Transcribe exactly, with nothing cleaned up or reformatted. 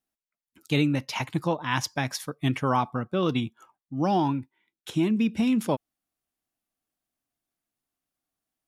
Getting the technical aspects for interoperability wrong can be painful.